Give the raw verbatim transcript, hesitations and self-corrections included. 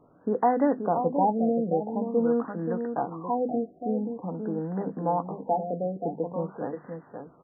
He added that the government will continue to look at how these schemes can be made more accessible to businesses.